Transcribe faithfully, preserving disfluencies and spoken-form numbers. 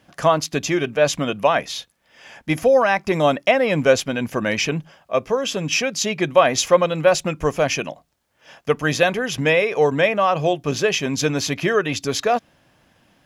constitute investment advice. Before acting on any investment information, a person should seek advice from an investment professional. The presenters may or may not hold positions in the securities discussed.